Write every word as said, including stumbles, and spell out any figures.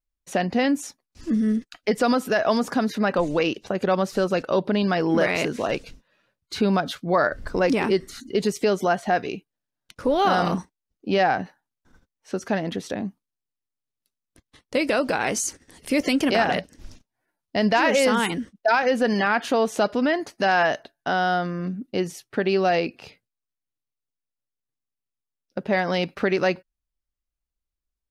sentence, mm-hmm. it's almost that almost comes from like a weight. Like it almost feels like opening my lips right. is like too much work. Like yeah. it it just feels less heavy. Cool. Um, yeah. So it's kind of interesting. There you go, guys. If you're thinking about yeah. it. And that is sign. that is a natural supplement that um is pretty like apparently pretty like